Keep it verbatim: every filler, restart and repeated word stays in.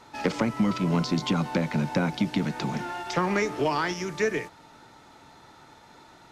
If Frank Murphy wants his job back in the dock, you give it to him. Tell me why you did it.